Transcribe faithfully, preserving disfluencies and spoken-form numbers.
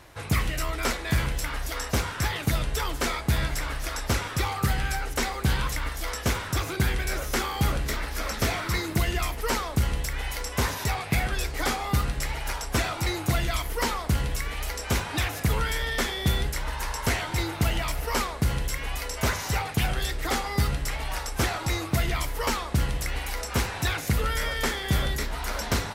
Get on up now. Hands up, don't stop now. Y'all ready? Let's go now. What's the name of this song? Tell me where y'all from. What's your area code? Tell me where y'all from. Now scream. Tell me where y'all from. What's your area code? Tell me where y'all from. Now scream.